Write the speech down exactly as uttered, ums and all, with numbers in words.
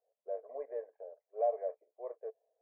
las muy densas, largas y fuertes